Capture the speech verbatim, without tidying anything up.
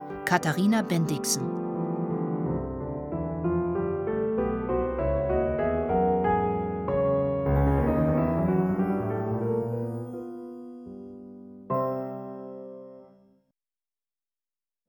Katharina Bendixen.